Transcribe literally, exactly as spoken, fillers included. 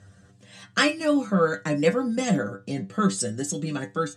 I know her. I've never met her in person. This will be my first